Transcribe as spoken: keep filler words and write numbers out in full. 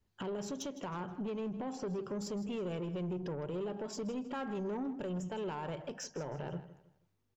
Alla società viene imposto di consentire ai rivenditori la possibilità di non preinstallare Explorer.